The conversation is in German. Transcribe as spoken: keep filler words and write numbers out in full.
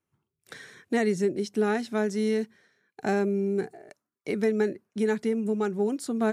Ja, die sind nicht gleich, weil sie, ähm, wenn man, je nachdem, wo man wohnt zum Beispiel,